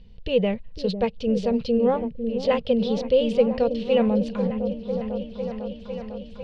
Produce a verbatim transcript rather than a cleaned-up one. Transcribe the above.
Peter, suspecting something wrong, slackened his pace and caught Philemon's arm.